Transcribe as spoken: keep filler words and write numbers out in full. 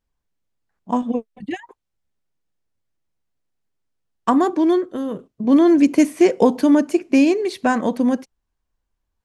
Ah hocam, ama bunun e, bunun vitesi otomatik değilmiş. Ben otomatik